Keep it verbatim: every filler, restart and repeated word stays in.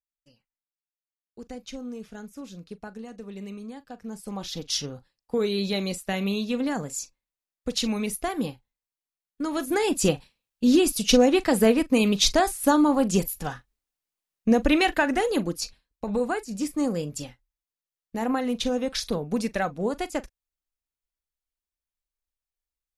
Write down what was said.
Утонченные француженки поглядывали на меня, как на сумасшедшую, коей я местами и являлась. Почему местами? Ну вот знаете, есть у человека заветная мечта с самого детства. Например, когда-нибудь побывать в Диснейленде. Нормальный человек что, будет работать, от...